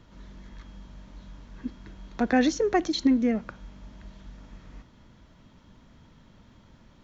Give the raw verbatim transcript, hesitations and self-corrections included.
покажи симпатичных девок